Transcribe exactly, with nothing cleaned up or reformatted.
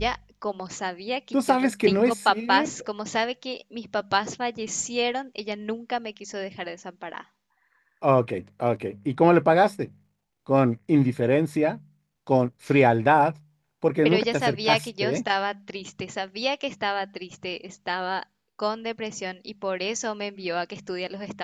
ella, como sabía que Tú yo no sabes que no tengo es papás, cierto. como sabe que mis papás fallecieron, ella nunca me quiso dejar desamparada. Ok, ok. ¿Y cómo le pagaste? Con indiferencia, con frialdad, porque Pero nunca ella te sabía que yo acercaste. estaba triste, sabía que estaba triste, estaba con depresión y por eso me envió a que estudie a los Estados